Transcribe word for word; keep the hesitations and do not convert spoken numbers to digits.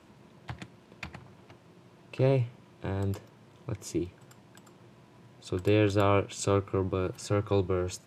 Okay, and let's see. So there's our circle, bu circle burst